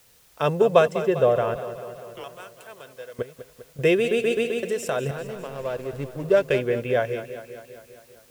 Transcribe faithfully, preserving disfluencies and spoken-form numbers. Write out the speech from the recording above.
अंबुबाची जे दौरान कामाख्या मंदिर में देवी जे सालियाने माहवारीअ जी पूॼा कई वेंदी आहे।